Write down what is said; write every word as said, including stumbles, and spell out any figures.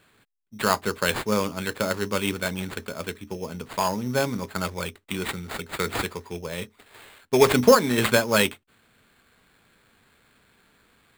drop their price low and undercut everybody, but that means like the other people will end up following them, and they'll kind of like do this in this like sort of cyclical way. But what's important is that like